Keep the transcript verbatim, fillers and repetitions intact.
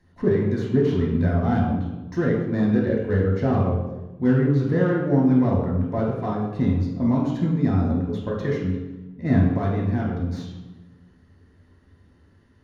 Quitting this richly endowed island, Drake landed at Greater Java, where he was very warmly welcomed by the five kings amongst whom the island was partitioned, and by the inhabitants.